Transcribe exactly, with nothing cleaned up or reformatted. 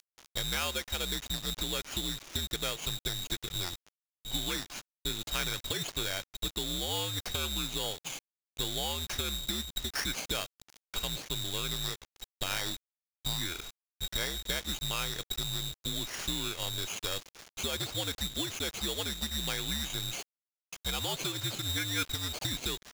And now that kind of makes you intellectually think about some things differently. Great. There's a time and a place for that, but the long-term results, the long-term big picture stuff, comes from learning it by ear. Okay? That is my opinion for sure on this stuff. So I just wanted to voice that to you. I want to give you my reasons. And I'm also interested in hearing your opinions too. So